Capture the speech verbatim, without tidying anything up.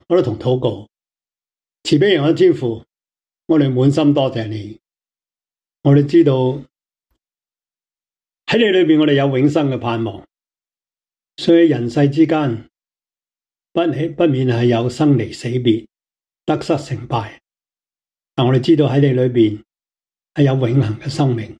我哋同禱告，慈悲人嘅天父，我哋滿心多謝你。我哋知道喺你裏面我哋有永生嘅盼望，所以人世之間不不免係有生離死別、得失成敗。但我哋知道喺你裏面係有永恆嘅生命，